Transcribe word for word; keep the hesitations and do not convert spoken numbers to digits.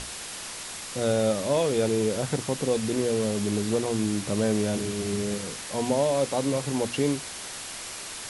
اه آه، يعني اخر فترة الدنيا بالنسبة لهم تمام يعني. هم اه اتعادلوا اخر ماتشين،